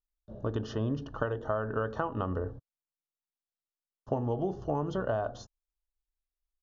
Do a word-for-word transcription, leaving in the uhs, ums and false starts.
like a changed credit card or account number. For mobile forms or apps,